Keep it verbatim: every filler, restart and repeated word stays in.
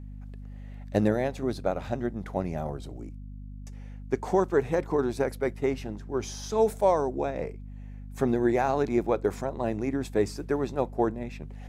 And their answer was about one hundred twenty hours a week. The corporate headquarters expectations were so far away from the reality of what their frontline leaders faced that there was no coordination.